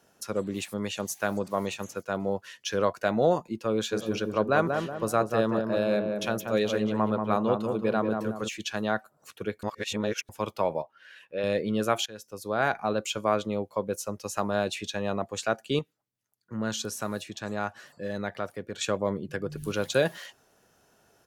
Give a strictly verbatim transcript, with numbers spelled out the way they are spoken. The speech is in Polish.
co robiliśmy miesiąc temu, dwa miesiące temu czy rok temu i to już jest duży problem. Poza tym e, często jeżeli nie mamy planu, to wybieramy tylko ćwiczenia, w których musimy już komfortowo e, i nie zawsze jest to złe, ale przeważnie u kobiet są to same ćwiczenia na pośladki, u mężczyzn same ćwiczenia na klatkę piersiową i tego typu rzeczy.